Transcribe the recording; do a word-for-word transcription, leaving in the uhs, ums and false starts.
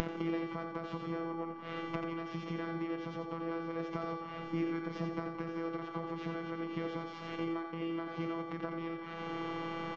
y la infanta Sofía Borbón. También asistirán diversas autoridades del Estado y representantes de otras confesiones religiosas, e imagino que también